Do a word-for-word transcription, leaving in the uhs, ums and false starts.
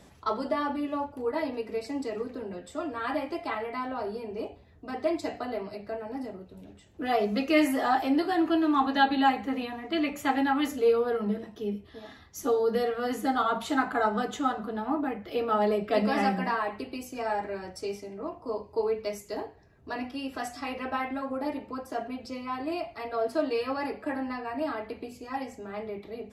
అబుదాబిలో కూడా ఇమిగ్రేషన్ జరుగుతుండొచ్చు. నాదైతే కెనడాలో అయ్యింది, బట్ దెన్ చెప్పలేము, ఎక్కడన్నా జరుగుతుండొచ్చు. రైట్, బికాజ్ ఎందుకు అనుకున్నాం అబుదాబిలో అవుతుంది అని అంటే లైక్ సెవెన్ అవర్స్ లే ఓవర్ ఉండే లక్కీది. So there was an option అక్కడ అవ్వచ్చు అనుకున్నాము, బట్ ఏం అవ్వలేదు. అక్కడ ఆర్టీపీసీఆర్ చేసిండ్రు కోవిడ్ టెస్ట్. మనకి ఫస్ట్ హైదరాబాద్ లో కూడా రిపోర్ట్ సబ్మిట్ చేయాలి, అండ్ ఆల్సో లే ఓవర్ ఎక్కడున్నా కానీ ఆర్టీపీసీఆర్ ఇస్ మ్యాండేటరీ.